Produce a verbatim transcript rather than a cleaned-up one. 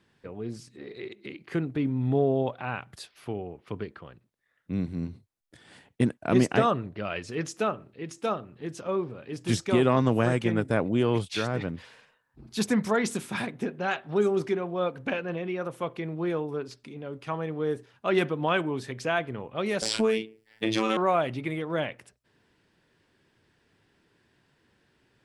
is it, it couldn't be more apt for for Bitcoin. Mm-hmm. In, I it's mean, done, I, guys. It's done. It's done. It's over. It's just get on the wagon freaking, that that wheel's driving. Just, just embrace the fact that that wheel's going to work better than any other fucking wheel that's, you know, coming with, oh yeah, but my wheel's hexagonal. Oh yeah, sweet. Enjoy the ride. You're going to get wrecked.